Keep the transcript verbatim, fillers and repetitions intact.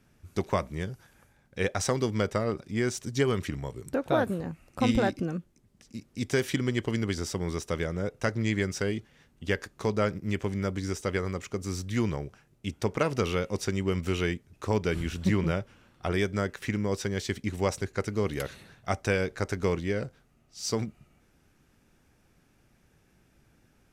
Dokładnie. A Sound of Metal jest dziełem filmowym. Dokładnie, tak. Kompletnym. I, i, I te filmy nie powinny być ze sobą zestawiane. Tak mniej więcej jak Koda nie powinna być zestawiana na przykład z Dune'ą. I to prawda, że oceniłem wyżej Kodę niż Dune'ę, ale jednak filmy ocenia się w ich własnych kategoriach. A te kategorie są